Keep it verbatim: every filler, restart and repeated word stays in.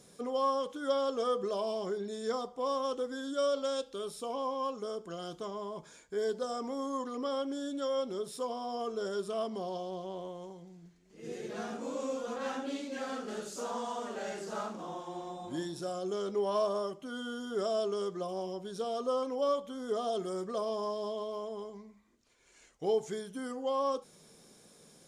Noir, tu as le blanc, il n'y a pas de violette sans le printemps, et d'amour, ma mignonne, sans les amants. Et d'amour, ma mignonne, sans les amants. Visa le noir, tu as le blanc, visa le noir, tu as le blanc. Ô fils du roi,